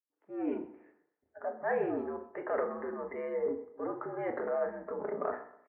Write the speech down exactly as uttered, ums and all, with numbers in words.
なんか台に乗ってから乗るので、ご、ろくメートルあると思います。